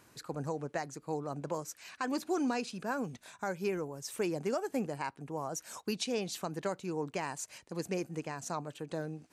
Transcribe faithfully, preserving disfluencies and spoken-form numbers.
was coming home with bags of coal on the bus and was one mighty bound. Our hero was free. And the other thing that happened was we changed from the dirty old gas that was made in the gasometer down